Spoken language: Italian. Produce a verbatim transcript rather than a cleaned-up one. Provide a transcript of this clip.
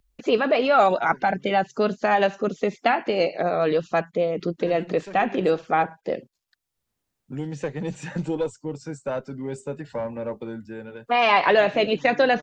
Sì, vabbè, io a parte la scorsa, la scorsa estate, eh, le ho fatte tutte le Eh, lui altre mi sa che estati, le ho inizia- fatte. lui mi sa che ha iniziato la scorsa estate, due estati fa, una roba del genere. Eh, allora, se hai iniziato la